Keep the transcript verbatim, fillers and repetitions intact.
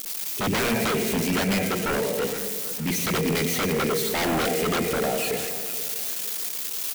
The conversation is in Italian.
Il granchio è fisicamente forte, viste le dimensioni delle spalle e del torace.